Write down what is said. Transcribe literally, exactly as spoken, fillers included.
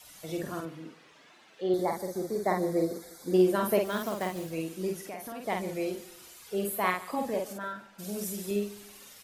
j'ai grandi. Et la société est arrivée, les enseignements sont arrivés, l'éducation est arrivée, et ça a complètement bousillé